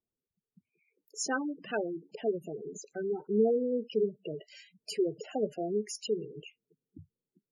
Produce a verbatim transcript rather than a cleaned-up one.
Sound-powered telephones are not normally connected to a telephone exchange.